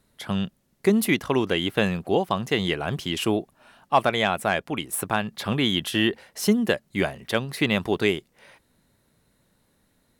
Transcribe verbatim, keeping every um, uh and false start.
称，根据透露的一份国防建议蓝皮书，澳大利亚在布里斯班成立一支新的远征训练部队。